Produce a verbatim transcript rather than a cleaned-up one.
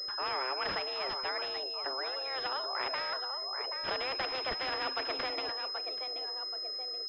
Alright, I want to say he is thirty-three years old right now. So do you think he can still help a contending?